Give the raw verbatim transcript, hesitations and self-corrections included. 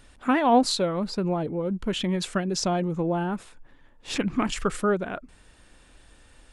"I also," said Lightwood, pushing his friend aside with a laugh, "should much prefer that."